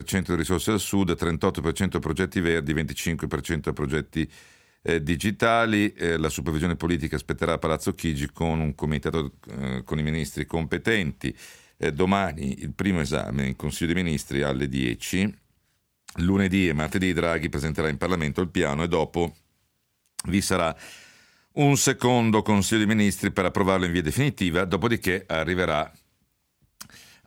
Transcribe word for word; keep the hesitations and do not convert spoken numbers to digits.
per cento delle risorse al sud, trentotto per cento progetti verdi, venticinque per cento progetti eh, digitali. Eh, la supervisione politica spetterà a Palazzo Chigi con un comitato eh, con i ministri competenti. Eh, domani il primo esame in Consiglio dei Ministri alle dieci. Lunedì e martedì Draghi presenterà in Parlamento il piano e dopo vi sarà un secondo Consiglio dei Ministri per approvarlo in via definitiva, dopodiché arriverà